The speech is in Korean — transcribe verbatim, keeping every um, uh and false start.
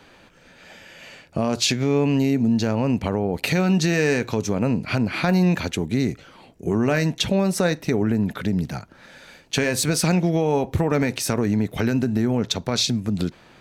아, 지금 이 문장은 바로 케언즈에 거주하는 한 한인 가족이 온라인 청원 사이트에 올린 글입니다. 저희 에스비에스 한국어 프로그램의 기사로 이미 관련된 내용을 접하신 분들